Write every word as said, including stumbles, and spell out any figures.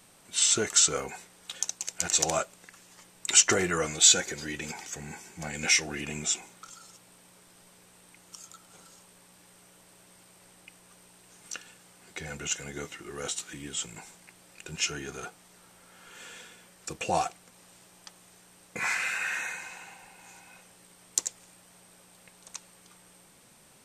six, so that's a lot straighter on the second reading from my initial readings. Okay, I'm just going to go through the rest of these and then show you the the plot.